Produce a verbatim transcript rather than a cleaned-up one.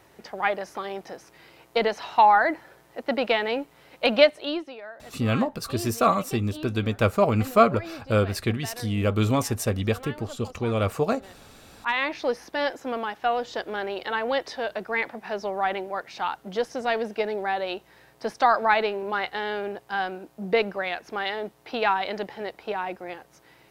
to write as scientists. It is hard at the beginning. Finalement, parce que c'est ça, hein, c'est une espèce de métaphore, une fable, euh, parce que lui, ce qu'il a besoin, c'est de sa liberté pour se retrouver dans la forêt. I actually spent some of my fellowship money and I went to a grant proposal writing workshop just as I was getting ready to start writing my own um, big grants, my own P I, independent P I grants.